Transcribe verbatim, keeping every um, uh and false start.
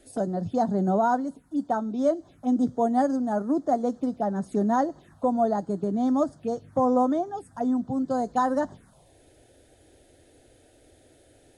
energías renovables y también en disponer de una ruta eléctrica nacional como la que tenemos, que por lo menos hay un punto de carga